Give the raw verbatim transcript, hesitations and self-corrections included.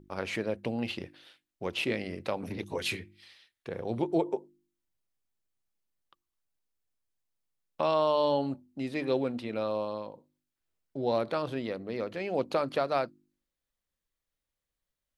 还学的东西，我建议到美国去。对，我不我嗯，你这个问题呢，我当时也没有，就因为我到加拿大